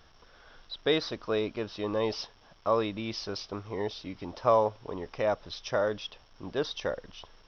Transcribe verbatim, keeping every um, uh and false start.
So basically it gives you a nice L E D system here so you can tell when your cap is charged and discharged.